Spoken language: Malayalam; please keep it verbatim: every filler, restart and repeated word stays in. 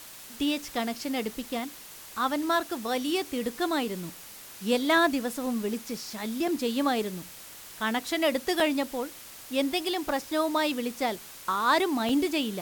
ഡി എച്ച് കണക്ഷൻ അടുപ്പിക്കാൻ അവന്മാർക്ക് വലിയ തിടുക്കമായിരുന്നു. എല്ലാ ദിവസവും വിളിച്ച് ശല്യം ചെയ്യുമായിരുന്നു. കണക്ഷൻ എടുത്തു കഴിഞ്ഞപ്പോൾ എന്തെങ്കിലും പ്രശ്നവുമായി വിളിച്ചാൽ ആരും മൈൻഡ് ചെയ്യില്ല.